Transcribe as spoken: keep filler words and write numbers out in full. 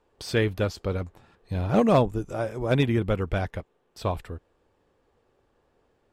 saved us, but um, yeah, I don't know. I, I need to get a better backup software.